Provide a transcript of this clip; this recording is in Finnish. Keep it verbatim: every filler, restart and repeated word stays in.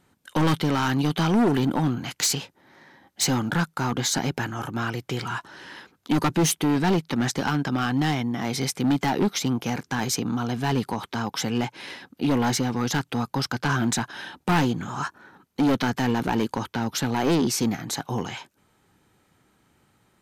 Olotilaan, jota luulin onneksi. Se on rakkaudessa epänormaali tila, joka pystyy välittömästi antamaan näennäisesti mitä yksinkertaisimmalle välikohtaukselle, jollaisia voi sattua koska tahansa, painoa, jota tällä välikohtauksella ei sinänsä ole.